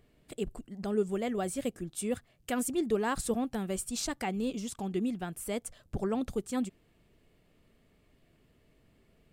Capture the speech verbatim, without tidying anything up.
Et dans le volet loisirs et culture, quinze mille dollars seront investis chaque année jusqu'en deux mille vingt-sept pour l'entretien du